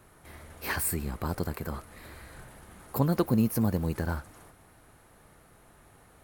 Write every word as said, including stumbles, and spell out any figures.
安いアパートだけど、こんなとこにいつまでもいたら